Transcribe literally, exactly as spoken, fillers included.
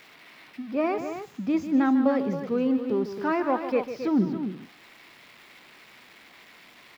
Guess this number is going to skyrocket soon.